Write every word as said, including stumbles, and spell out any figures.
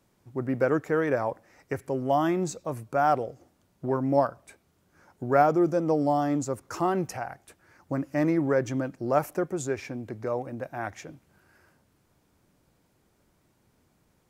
would be better carried out if the lines of battle were marked, rather than the lines of contact when any regiment left their position to go into action.